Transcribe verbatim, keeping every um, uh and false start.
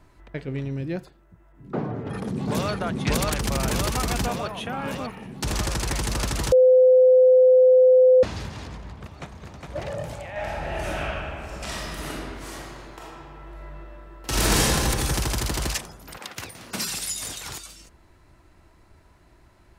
Hai că vin imediat. Bă, dar ce mai faci? Bă, m-a gata, bă, ce ai, bă?